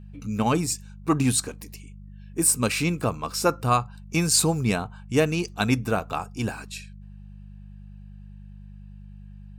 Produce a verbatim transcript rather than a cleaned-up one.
Noise produce करती थी। इस मशीन का मकसद था इंसोम्निया यानी अनिद्रा का इलाज।